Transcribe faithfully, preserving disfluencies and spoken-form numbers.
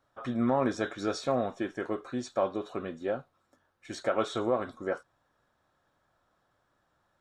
Rapidement, les accusations ont été reprises par d'autres médias, jusqu'à recevoir une couverture.